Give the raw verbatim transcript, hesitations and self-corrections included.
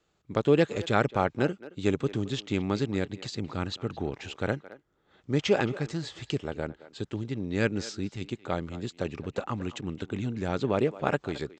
بطور اکھ H R partner, ییٚلہ بہٕ تہنٛدس ٹیمہ منٛزٕ نیرنہٕ کس امکانس پیٹھ غور چھس کران، مےٚ چھ امہ کتھ ہٕنٛز فکر لگان ز تہنٛدِ نیرنہٕ سۭتۍ ہیٚکہ کامہ ہٕنٛدس تجربہٕ تہٕ عملٕچ منتقلی ہنٛد لحاظہٕ واریاہ فرق ٲستھ۔